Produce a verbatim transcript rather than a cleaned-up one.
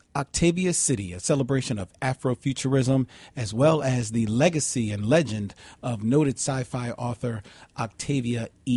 Octavia City, a celebration of Afrofuturism, as well as the legacy and legend of noted sci-fi author Octavia E.